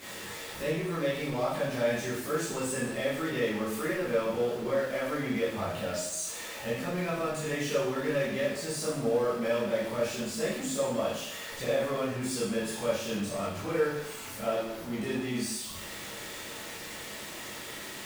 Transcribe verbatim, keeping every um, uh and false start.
Thank you for making Locked On Giants your first listen every day. We're free and available wherever you get podcasts. And coming up on today's show, we're going to get to some more mailbag questions. Thank you so much to everyone who submits questions on Twitter. Uh, we did these